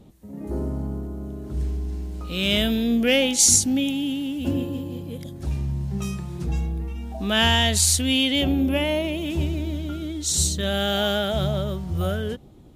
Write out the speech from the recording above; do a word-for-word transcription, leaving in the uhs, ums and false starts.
Embrace me, my sweet embrace of